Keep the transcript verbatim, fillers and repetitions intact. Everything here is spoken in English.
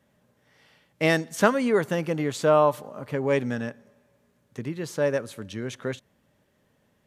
And some of you are thinking to yourself, okay, wait a minute. Did he just say that was for Jewish Christians?